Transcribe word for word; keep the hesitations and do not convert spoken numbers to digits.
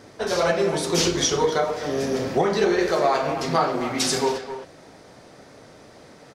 Ndabarani musiko cyo bishoboka wongere wereka abantu impano bibitseho